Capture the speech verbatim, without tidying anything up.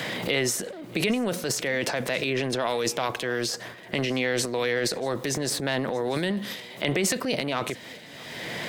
is beginning with the stereotype that Asians are always doctors, engineers, lawyers, or businessmen or women, and basically any occupation.